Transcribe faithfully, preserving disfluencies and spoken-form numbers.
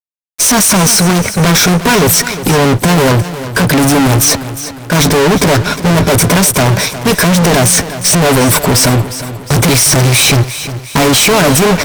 Сосал свой большой палец, и он таял, как леденец. Каждое утро он опять отрастал, и каждый раз с новым вкусом. Потрясающе! А еще один